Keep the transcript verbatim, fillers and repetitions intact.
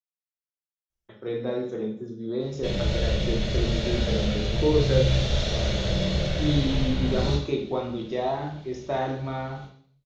aprenda diferentes vivencias, para que experimente diferentes cosas. Y digamos que cuando ya esta alma